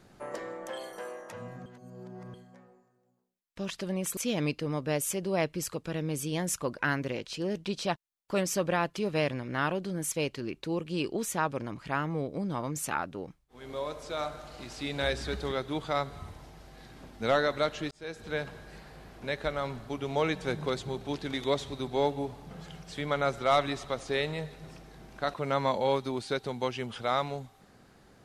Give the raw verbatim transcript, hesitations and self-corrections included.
Poštovani slušalci, emitujemo besedu episkopa Remezijanskog Andreja Čilerđića, kojem se obratio vernom narodu na svetoj liturgiji u Sabornom hramu u Novom Sadu. U ime Oca i Sina i Svetoga Duha, draga braćo i sestre, neka nam budu molitve koje smo uputili Gospodu Bogu, svima na zdravlje i spasenje, kako nama ovdje u Svetom Božjem hramu,